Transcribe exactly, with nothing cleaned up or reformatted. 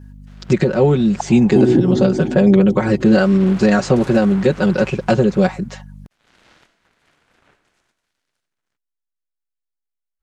دي كانت اول سين كده في المسلسل، فاهم؟ جايب لك واحد كده قام زي عصابه كده قامت جت قامت قتلت قتلت واحد.